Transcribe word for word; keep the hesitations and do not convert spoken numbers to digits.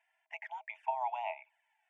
They cannot be far away.